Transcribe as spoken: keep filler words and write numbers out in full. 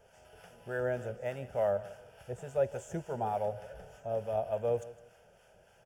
rear ends of any car. This is like the supermodel of, uh, of